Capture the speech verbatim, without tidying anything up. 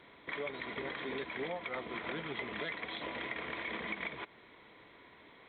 Well, if you can actually lift water out with rivers and becks.